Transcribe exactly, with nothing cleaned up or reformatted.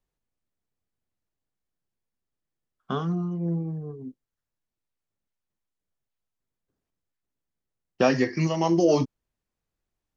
Ha. Ya yakın zamanda o